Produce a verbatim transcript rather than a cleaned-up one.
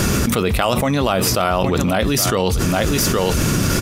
For the California lifestyle with nightly strolls, nightly strolls.